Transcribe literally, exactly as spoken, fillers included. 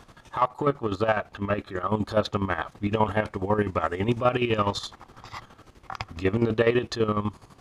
How quick was that to make your own custom map? You don't have to worry about anybody else giving the data to them.